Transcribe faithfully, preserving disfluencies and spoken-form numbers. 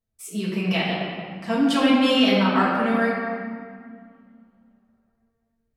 So you can get it. Come join me in the Artpreneur